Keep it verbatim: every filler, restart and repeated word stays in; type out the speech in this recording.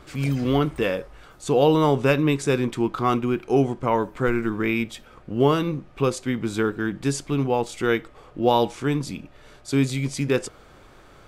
you want that. So all in all, that makes that into a Conduit, Overpower, Predator Rage, one plus three Berserker, Discipline, Wild Strike, Wild Frenzy. So as you can see, that's